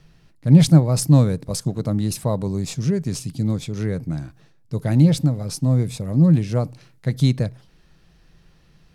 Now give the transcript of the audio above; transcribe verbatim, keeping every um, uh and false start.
Конечно, в основе, поскольку там есть фабула и сюжет, если кино сюжетное, то, конечно, в основе все равно лежат какие-то